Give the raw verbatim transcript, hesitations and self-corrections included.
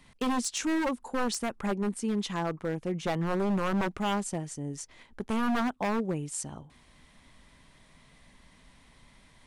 It is true, of course, that pregnancy and childbirth are generally normal processes, but they are not always so.